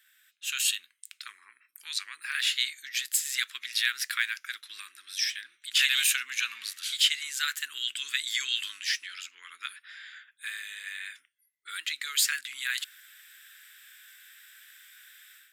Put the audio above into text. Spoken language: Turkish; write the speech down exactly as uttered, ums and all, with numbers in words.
Söz senin. Tamam. O zaman her şeyi ücretsiz yapabileceğimiz kaynakları kullandığımızı düşünelim. İçeriğin, deneme sürümü canımızdır. İçeriğin zaten olduğu ve iyi olduğunu düşünüyoruz bu arada. Ee, önce görsel dünya için